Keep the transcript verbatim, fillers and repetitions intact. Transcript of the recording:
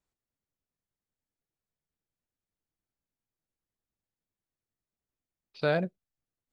Sério?